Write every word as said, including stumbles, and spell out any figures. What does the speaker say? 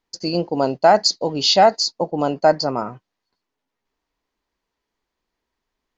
estiguin comentats o guixats o comentats a mà.